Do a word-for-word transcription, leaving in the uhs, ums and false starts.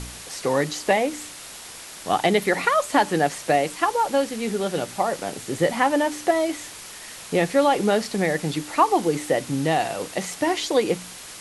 storage space? Well, and if your house has enough space, how about those of you who live in apartments? Does it have enough space? You know, if you're like most Americans, you probably said no, especially if